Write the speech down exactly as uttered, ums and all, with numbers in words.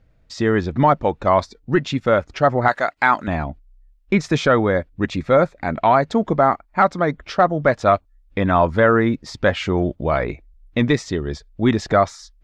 series of my podcast, Richie Firth Travel Hacker, out now. It's the show where Richie Firth and I talk about how to make travel better in our very special way. In this series, we discuss